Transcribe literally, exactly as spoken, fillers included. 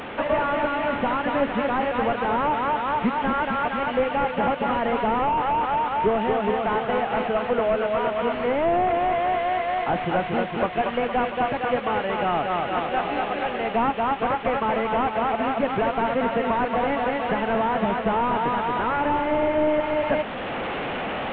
शान में शिकायत वजह जितना अपने लेगा बहुत मारेगा जो है मुताक़े अशरफुल उलमा के अशरफ पकड़ लेगा पकड़ के मारेगा पकड़ लेगा पकड़ के मारेगा नीचे बातिल से मार करें शहनवाज हसन नारे